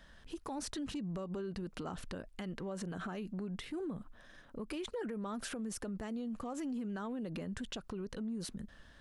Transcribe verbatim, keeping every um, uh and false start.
He constantly bubbled with laughter and was in a high good humor, occasional remarks from his companion causing him now and again to chuckle with amusement.